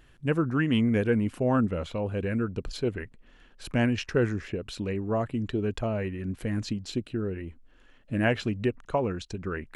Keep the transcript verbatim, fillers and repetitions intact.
Never dreaming that any foreign vessel had entered the Pacific, Spanish treasure ships lay rocking to the tide in fancied security, and actually dipped colors to Drake.